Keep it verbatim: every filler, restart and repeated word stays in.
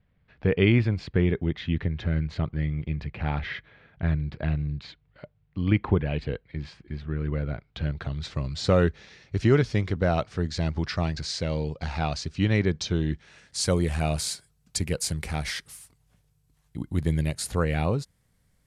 the ease and speed at which you can turn something into cash and and liquidate it is is really where that term comes from. So if you were to think about, for example, trying to sell a house, if you needed to sell your house to get some cash f- within the next three hours,